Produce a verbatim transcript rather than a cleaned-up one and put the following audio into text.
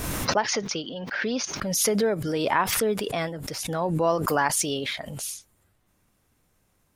Complexity increased considerably after the end of the snowball glaciations.